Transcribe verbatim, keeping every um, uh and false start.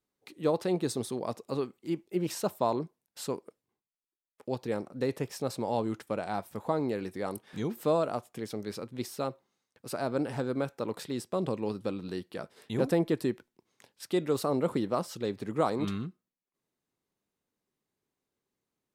Jag tänker som så att alltså, i, i vissa fall så, återigen, det är texterna som har avgjort vad det är för genre lite grann. Jo. För att till exempel att vissa, alltså även heavy metal och sleazeband har låtit väldigt lika. Jo. Jag tänker typ Skid Rows andra skiva, Slave to the Grind. Mm.